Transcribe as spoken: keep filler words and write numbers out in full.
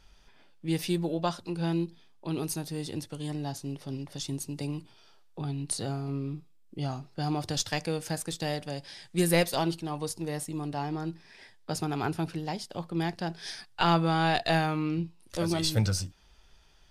wir viel beobachten können und uns natürlich inspirieren lassen von verschiedensten Dingen. Und ähm, ja, wir haben auf der Strecke festgestellt, weil wir selbst auch nicht genau wussten, wer ist Simon Dahlmann, was man am Anfang vielleicht auch gemerkt hat. Aber ähm, also ich finde das